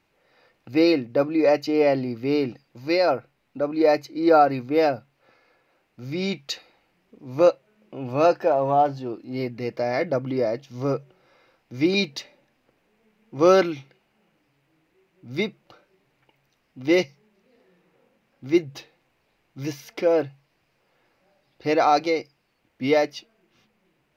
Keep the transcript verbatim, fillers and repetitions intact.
Whale, W H A L E, whale. Where, W H E R E, where. Wheat, V, V का आवाज जो ये देता है W H, V. Wheat, whirl, whip, way, with, whisker. फिर आगे P H,